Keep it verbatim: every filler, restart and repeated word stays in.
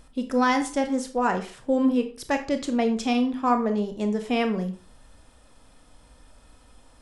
He glanced at his wife, whom he expected to maintain harmony in the family.